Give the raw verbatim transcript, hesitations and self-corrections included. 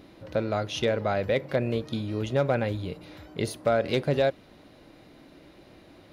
सत्तर lakh share buyback करने की योजना बनाई है। इस पर एक हज़ार